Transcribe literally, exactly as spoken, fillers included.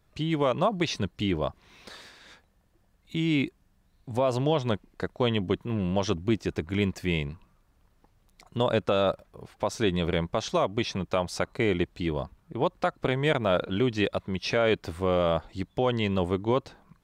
пиво, ну, обычно пиво. И, возможно, какой-нибудь, ну, может быть, это глинтвейн. Но это в последнее время пошло, обычно там саке или пиво. И вот так примерно люди отмечают в Японии Новый год.